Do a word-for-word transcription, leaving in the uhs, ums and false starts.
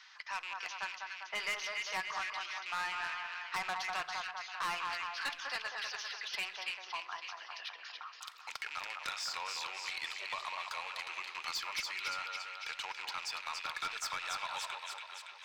haben gestern äh, letztes Jahr konnte ich meine Heimatstadt eine schriftstellerisches Geschenk in Form eines Theaterstücks machen. Und genau das soll, so wie in Oberammergau die berühmten Passionsspiele der Totentanz in Bamberg alle zwei Jahre aufgerufen.